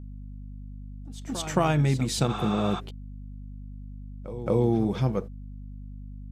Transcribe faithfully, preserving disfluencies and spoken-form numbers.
Let's try, Let's try maybe something, something like... Oh, how about...